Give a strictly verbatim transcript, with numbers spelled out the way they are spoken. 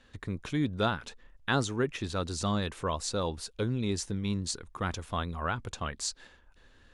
to conclude that, as riches are desired for ourselves only as the means of gratifying our appetites,